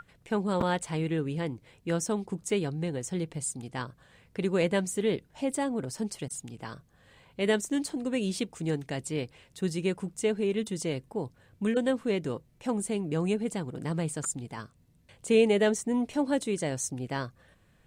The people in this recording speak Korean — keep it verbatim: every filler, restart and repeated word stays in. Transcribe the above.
평화와 자유를 위한 여성국제연맹을 설립했습니다. 그리고 애담스를 회장으로 선출했습니다. 애담스는 천구백이십구 년까지 조직의 국제회의를 주재했고 물러난 후에도 평생 명예회장으로 남아 있었습니다. 제인 애담스는 평화주의자였습니다.